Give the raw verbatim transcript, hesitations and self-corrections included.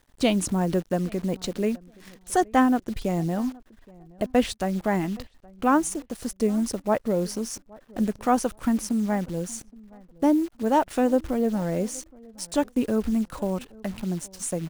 Jane smiled at them good-naturedly, sat down at the piano, a Bechstein grand, glanced at the festoons of white roses and the cross of crimson ramblers, then, without further preliminaries, struck the opening chord and commenced to sing.